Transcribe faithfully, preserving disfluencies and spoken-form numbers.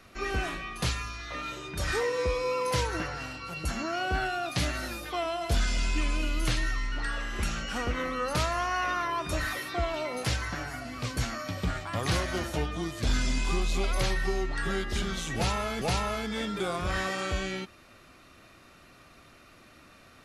Bitches whine, whine and dine.